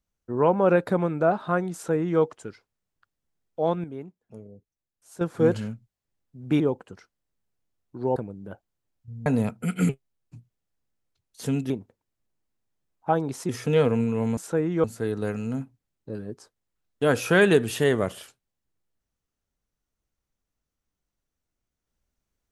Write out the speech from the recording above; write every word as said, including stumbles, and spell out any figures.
Roma rakamında hangi sayı yoktur? on bin, Evet. Hı sıfır, hı. bir yoktur. Roma rakamında. Yani şimdi bin. Hangisi düşünüyorum Roma sayı yok? sayılarını. Evet. Ya şöyle bir şey var.